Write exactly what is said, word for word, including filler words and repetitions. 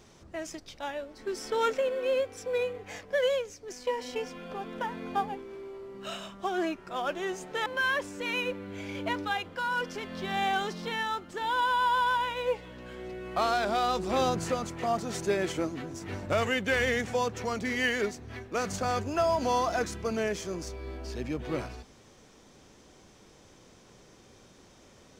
There's a child who sorely needs me. Please, monsieur, she's got that heart. Holy God, is there mercy? If I go to jail, she'll die. I have heard such protestations every day for twenty years. Let's have no more explanations. Save your breath.